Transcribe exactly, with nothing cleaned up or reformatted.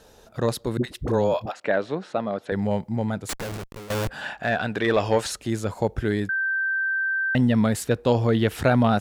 розповідь про аскезу, саме оцей момент аскези, коли Андрій Лаговський захоплює святого Єфрема